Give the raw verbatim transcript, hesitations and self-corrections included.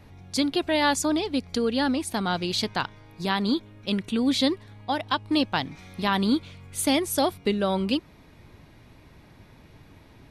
जिनके प्रयासों ने विक्टोरिया में समावेशिता यानी इंक्लूजन और अपनेपन यानी सेंस ऑफ बिलोंगिंग